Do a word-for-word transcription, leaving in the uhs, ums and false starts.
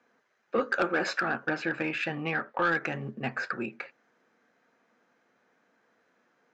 Book a restaurant reservation near Oregon next week